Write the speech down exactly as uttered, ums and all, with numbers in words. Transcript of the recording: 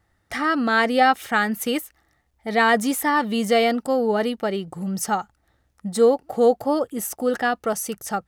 था Maria Francis Rajisha विजयनको वरिपरि घुम्छ, जो खो खो स्कुलका प्रशिक्षक